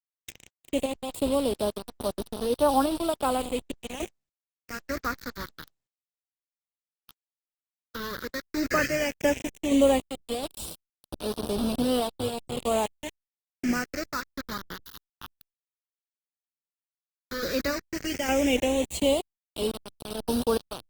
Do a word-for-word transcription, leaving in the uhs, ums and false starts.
সেটাই আছে বলে এটা পছন্দ। এটা অনেকগুলো কালার দেখতে গেলে একটা খুব সুন্দর একটা ড্রেস, এখানে রাখা রাখা করা আছে মাত্র পাঁচশো টাকা। তো এটাও খুবই দারুণ। এটা হচ্ছে এরকম করে